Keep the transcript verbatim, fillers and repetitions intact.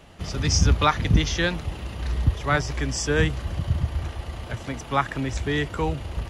So this is a black edition, so as you can see, everything's black on this vehicle.